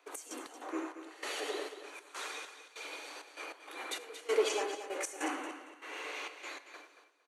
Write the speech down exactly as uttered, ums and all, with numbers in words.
Natürlich werde ich lange weg sein.